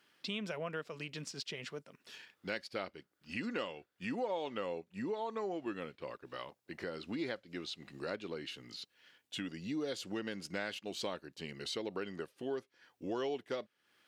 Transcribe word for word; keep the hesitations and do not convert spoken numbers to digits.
teams. I wonder if allegiances change with them. Next topic. You know, you all know, you all know what we're going to talk about, because we have to give some congratulations to the U S women's national soccer team. They're celebrating their fourth World Cup.